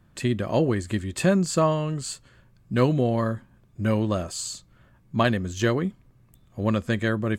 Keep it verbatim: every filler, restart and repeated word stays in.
T to always give you ten songs, no more, no less. My name is Joey. I want to thank everybody